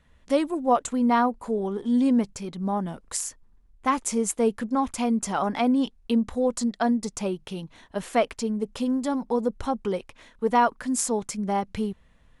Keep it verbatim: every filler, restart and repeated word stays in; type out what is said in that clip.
They were what we now call limited monarchs. That is, they could not enter on any important undertaking affecting the kingdom or the public without consulting their people.